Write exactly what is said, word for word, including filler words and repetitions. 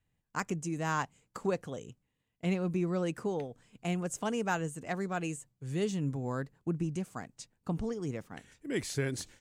I could do that quickly, and it would be really cool. And what's funny about it is that everybody's vision board would be different, completely different. It makes sense.